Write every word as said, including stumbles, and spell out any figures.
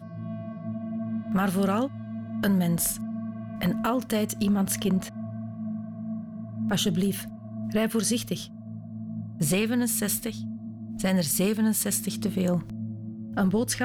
Maar vooral een mens en altijd iemands kind. Alsjeblieft, rij voorzichtig. zevenenzestig zijn er zevenenzestig te veel. Een boodschap